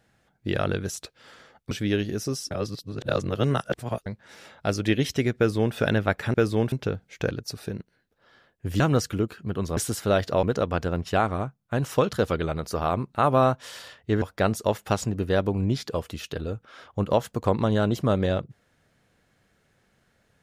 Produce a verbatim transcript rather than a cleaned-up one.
wie ihr alle wisst. Schwierig ist es, also also die richtige Person für eine vakante Personenstelle zu finden. Wir haben das Glück, mit unserer ist es vielleicht auch Mitarbeiterin Chiara, einen Volltreffer gelandet zu haben, aber ihr wisst auch ganz oft passen die Bewerbungen nicht auf die Stelle und oft bekommt man ja nicht mal mehr